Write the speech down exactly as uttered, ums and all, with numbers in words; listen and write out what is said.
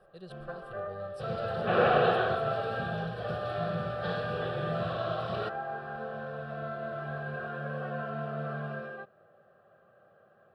It is profitable and sometimes